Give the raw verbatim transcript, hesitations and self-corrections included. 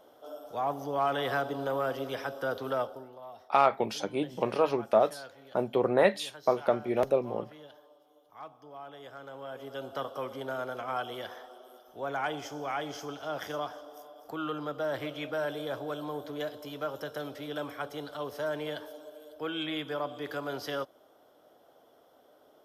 Ha aconseguit bons resultats en torneigs pel Campionat del món. كل المباهج بالية والموت يأتي بغتة في لمحة أو ثانية قل لي بربك من سيطيع